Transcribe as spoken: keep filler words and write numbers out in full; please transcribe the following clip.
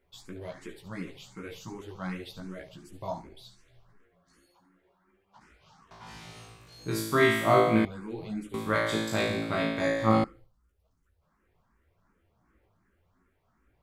the objects reached for the shorter range than reactors and bombs. This brief opening level ends with Ratchet taking Clank back home.